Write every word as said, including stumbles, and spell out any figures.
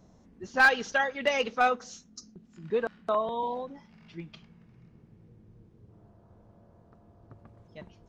This is how you start your day, folks. It's good old drinking. Yummy.